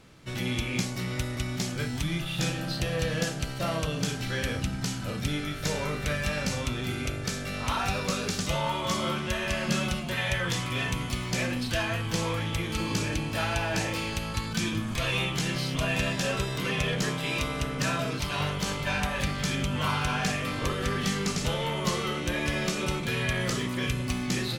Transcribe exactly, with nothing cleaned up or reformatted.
Me, but we should instead follow the trip of me before family. I was born an American, and it's died for you and I to claim this land of liberty. Now is not the time to lie. Were you born an American? Is